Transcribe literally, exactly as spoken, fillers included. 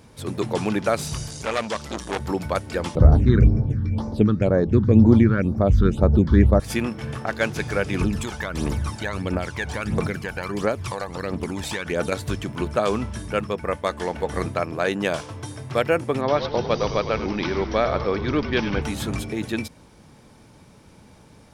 untuk komunitas dalam waktu dua puluh empat jam terakhir. Sementara itu, pengguliran fase satu B vaksin akan segera diluncurkan yang menargetkan pekerja darurat, orang-orang berusia di atas tujuh puluh tahun, dan beberapa kelompok rentan lainnya. Badan Pengawas Obat-obatan Uni Eropa atau European Medicines Agency